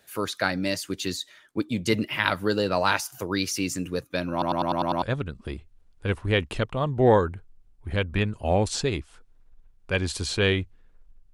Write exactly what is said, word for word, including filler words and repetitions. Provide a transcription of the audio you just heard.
first guy miss, which is what you didn't have really the last three seasons with Ben Roethlisberger. Evidently, that if we had kept on board, we had been all safe. That is to say,